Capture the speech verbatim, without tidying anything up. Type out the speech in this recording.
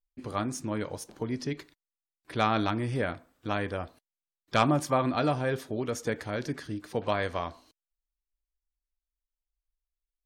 Brandts neue Ostpolitik? Klar, lange her, leider. Damals waren alle heilfroh, dass der Kalte Krieg vorbei war.